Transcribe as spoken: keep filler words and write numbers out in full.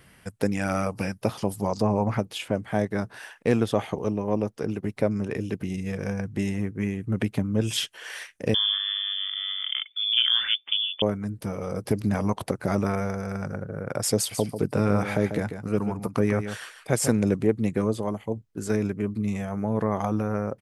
الدنيا بقت داخلة في بعضها ومحدش فاهم حاجة. ايه اللي صح وايه اللي غلط، ايه اللي بيكمل ايه اللي بي بي بي ما بيكملش. وان انت تبني علاقتك على اساس بس حب، حب ده ده حاجة حاجة غير غير منطقية. منطقية. تحس ان اللي بيبني جوازه على حب زي اللي بيبني عمارة على